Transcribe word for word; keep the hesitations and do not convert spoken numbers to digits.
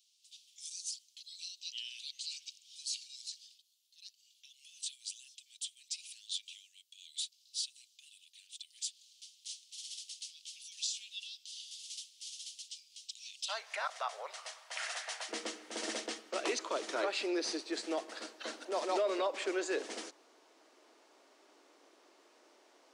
Tight gap, that one. That is quite tight. Crashing this is just not, not, an, not an option, is it?